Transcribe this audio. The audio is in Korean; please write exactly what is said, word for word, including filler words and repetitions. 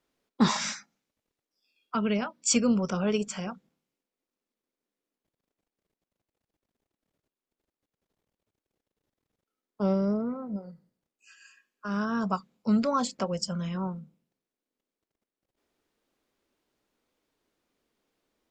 아, 그래요? 지금보다 활기차요? 어, 아, 막 운동하셨다고 했잖아요.